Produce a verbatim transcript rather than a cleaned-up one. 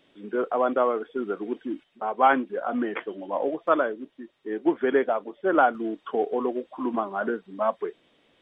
into abantu ababesenzela ukuthi babanje amehlo ngoba okusalayo ukuthi kuvele kakuselalutho olokukhuluma ngalo eZimbabwe